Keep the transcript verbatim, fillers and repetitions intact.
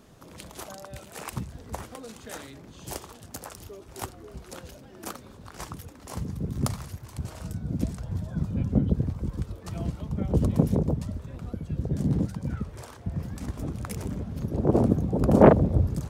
it's column change.